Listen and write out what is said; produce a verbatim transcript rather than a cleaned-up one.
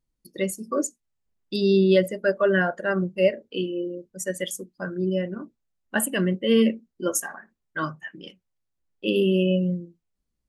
tres hijos y él se fue con la otra mujer, eh, pues a hacer su familia, ¿no? Básicamente lo saben, ¿no? También. Eh,